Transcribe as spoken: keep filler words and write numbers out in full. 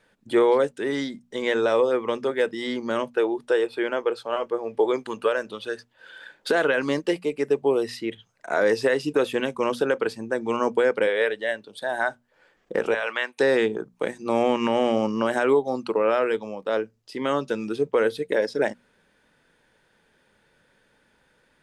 Yo estoy en el lado de pronto que a ti menos te gusta. Yo soy una persona pues un poco impuntual, entonces, o sea, realmente es que, ¿qué te puedo decir? A veces hay situaciones que uno se le presentan que uno no puede prever ya, entonces, ajá, eh, realmente pues no, no, no es algo controlable como tal. Sí me lo entiendo, entonces por eso es que a veces la